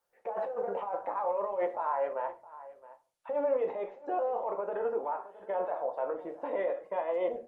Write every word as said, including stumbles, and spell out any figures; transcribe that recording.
การที่มันเป็นทากาวแล้วโรยทรายไหมให้มันมี texture คนก็จะได้รู้สึกว่างานแต่งของฉันมันพิเศษไง